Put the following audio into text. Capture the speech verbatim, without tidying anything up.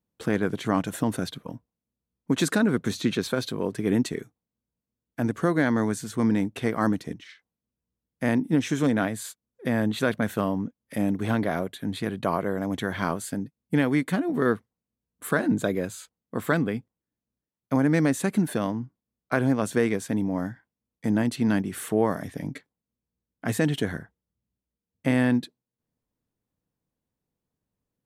played at the Toronto Film Festival, which is kind of a prestigious festival to get into. And the programmer was this woman named Kay Armitage. And, you know, she was really nice, and she liked my film, and we hung out, and she had a daughter, and I went to her house, and, you know, we kind of were friends, I guess, or friendly. And when I made my second film, I Don't Hate Las Vegas Anymore, in nineteen ninety-four, I think, I sent it to her. And